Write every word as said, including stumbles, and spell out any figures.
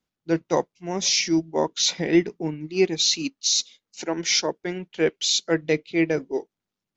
The topmost shoebox held only receipts from shopping trips a decade ago.